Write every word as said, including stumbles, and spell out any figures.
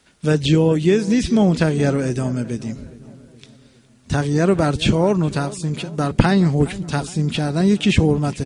و جایز نیست ما اون تقیه رو ادامه بدیم. تقیه رو بر چهار نوع تقسیم بر پنج حکم تقسیم کردن، یکیش حرمته.